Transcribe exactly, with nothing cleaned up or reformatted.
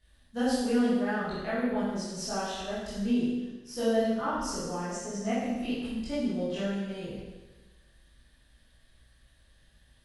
thus wheeling round at every one his visage direct to me, so that in opposite wise his neck and feet continual journey made.